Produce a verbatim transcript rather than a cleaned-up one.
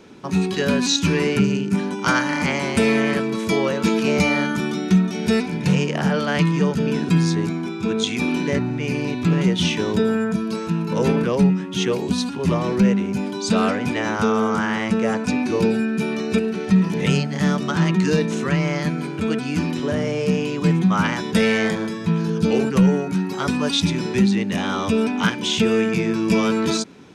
Off the street, I am foiled again. Hey, I like your music, would you let me play a show? Oh no, show's full already, sorry now, I got to go. Hey now my good friend, would you play with my band? Oh no, I'm much too busy now, I'm sure you understand.